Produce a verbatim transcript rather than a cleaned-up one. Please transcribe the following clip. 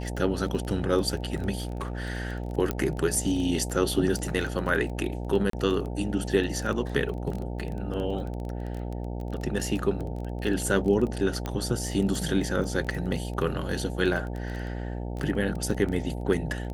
estamos acostumbrados aquí en México, porque pues sí, Estados Unidos tiene la fama de que come todo industrializado, pero como que no, no tiene así como el sabor de las cosas industrializadas acá en México, ¿no? Eso fue la primera cosa que me di cuenta.